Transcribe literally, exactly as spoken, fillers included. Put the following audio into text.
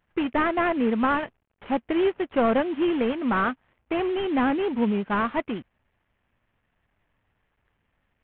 પિતાના નિર્માણ છત્રીસ ચોરંગી લેનમાં તેમની નાની ભૂમિકા હતી.